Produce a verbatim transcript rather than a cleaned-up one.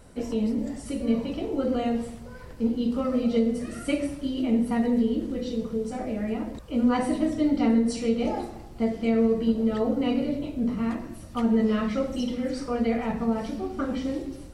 Significant woodlands in ecoregions six E and seven D, which includes our area, unless it has been demonstrated that there will be no negative impacts on the natural features or their ecological functions,